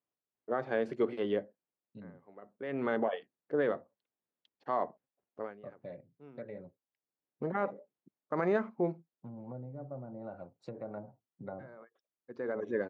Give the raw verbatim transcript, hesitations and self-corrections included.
ก็ใช้ Skill Play เยอะ อื อ่าม ผมแบบเล่นมาบ่อย ก็เลยแบบ ชอบ ประมาณนี้ครับ โอเค อืม ก็ดีนะ มันก็ประมาณนี้เนาะภูมิ อืม วันนี้ก็ประมาณนี้แหละครับ เจอกันนะ ดา เอ ว อ ไว้เจอกัน ไว้เจอกัน